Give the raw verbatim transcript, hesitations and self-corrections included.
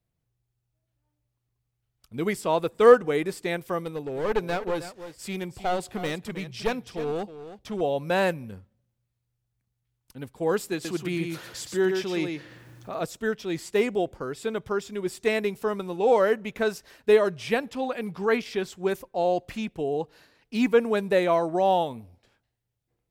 And then we saw the third way to stand firm in the Lord, and that was seen in Paul's command to be gentle to all men. And of course, this would be spiritually a spiritually stable person, a person who is standing firm in the Lord because they are gentle and gracious with all people, even when they are wronged.